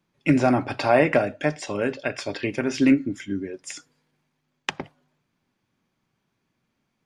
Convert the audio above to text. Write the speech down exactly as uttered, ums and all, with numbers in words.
In seiner Partei galt Petzold als Vertreter des linken Flügels.